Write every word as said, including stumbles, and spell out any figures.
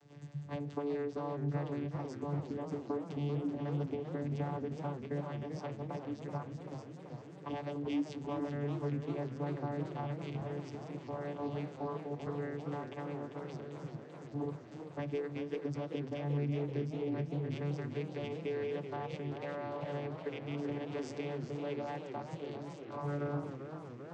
I'm twenty years old and graduating high school in two thousand fourteen, and I'm looking for a job in South Carolina, so I think I can start. I have at least one hundred forty P X. My car is not an eight sixty-four and only four ultra-rares, not counting reverses. My favorite music is what they play on Radio Disney. My favorite shows are Big Bang Theory, The Flash, and Arrow, and I'm pretty decent at Just Dance and Lego Xbox games.